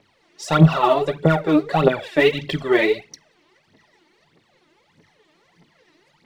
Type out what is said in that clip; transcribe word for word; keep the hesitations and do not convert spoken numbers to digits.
Somehow the purple color faded to grey.